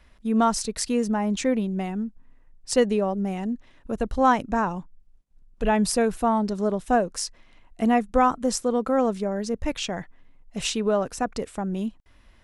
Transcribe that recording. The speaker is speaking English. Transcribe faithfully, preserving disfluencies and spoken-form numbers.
"You must excuse my intruding, ma'am," said the old man, with a polite bow, "but I'm so fond of little folks, and I've brought this little girl of yours a picture, if she will accept it from me."